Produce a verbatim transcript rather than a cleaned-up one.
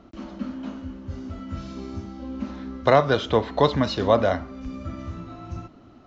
правда что в космосе вода